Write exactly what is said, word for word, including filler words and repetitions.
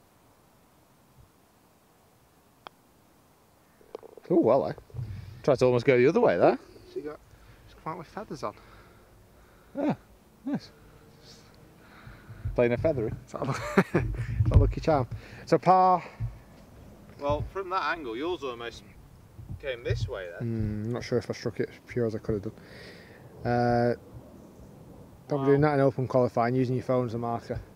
Oh, well, I tried to almost go the other way there. So you got it's quite with feathers on. Yeah, nice. Playing a feathery. It's a lucky charm. So par. Well, from that angle, yours almost came this way then. Mm, not sure if I struck it as pure as I could have done. Uh, probably wow. Doing that in open qualifying, using your phone as a marker.